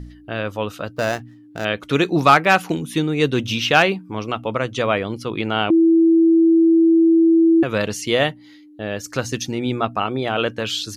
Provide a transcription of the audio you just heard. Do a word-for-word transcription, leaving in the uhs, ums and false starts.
Wolf E T, który, uwaga, funkcjonuje do dzisiaj. Można pobrać działającą i na wersję z klasycznymi mapami, ale też z